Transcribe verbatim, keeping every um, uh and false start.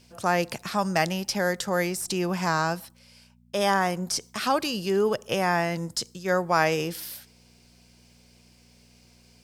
Like, how many territories do you have? And how do you and your wife